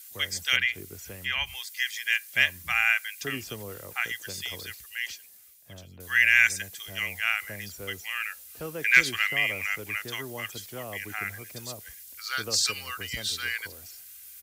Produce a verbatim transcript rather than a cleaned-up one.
quick study. The same, he almost gives you that vet um, vibe in terms of how he receives information, which and, is a great uh, asset to a young guy, man. He's a quick learner. Tell that kid who shot us that if he ever wants a job, we can hook him up with us in a percentage, of course.